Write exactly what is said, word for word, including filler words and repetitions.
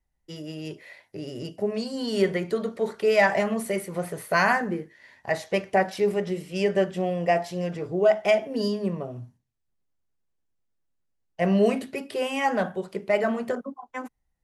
E e e comida e tudo, porque a eu não sei se você sabe, a expectativa de vida de um gatinho de rua é mínima. É muito pequena, porque pega muita doença.